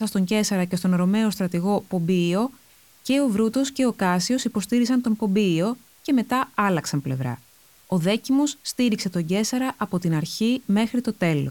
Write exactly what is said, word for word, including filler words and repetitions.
στον Καίσαρα και στον Ρωμαίο στρατηγό Πομπείο, και ο Βρούτος και ο Κάσιος υποστήριζαν τον Πομπείο και μετά άλλαξαν πλευρά. Ο Δέκιμος στήριξε τον Καίσαρα από την αρχή μέχρι το τέλος.